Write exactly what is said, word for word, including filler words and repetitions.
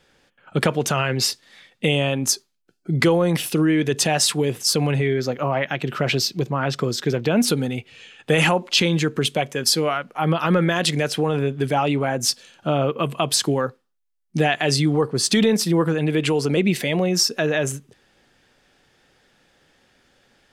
a couple times, and going through the test with someone who's like, oh, I, I could crush this with my eyes closed because I've done so many, they help change your perspective. So I, I'm, I'm imagining that's one of the, the value adds uh, of UpScore, that as you work with students and you work with individuals and maybe families as, as